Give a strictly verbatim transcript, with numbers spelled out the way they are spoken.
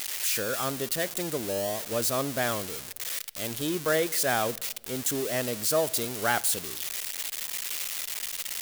on detecting the law was unbounded, and he breaks out into an exulting rhapsody.